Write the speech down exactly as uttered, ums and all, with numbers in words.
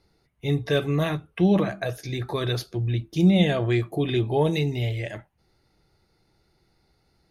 Internatūrą atliko Respublikinėje vaikų ligoninėje.